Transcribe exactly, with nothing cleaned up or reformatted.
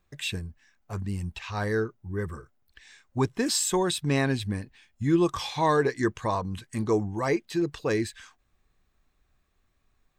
section of the entire river. With this source management, you look hard at your problems and go right to the place